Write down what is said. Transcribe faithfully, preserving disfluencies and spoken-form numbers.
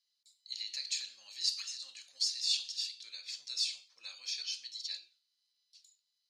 Il est actuellement vice-président du conseil scientifique de la Fondation pour la recherche médicale.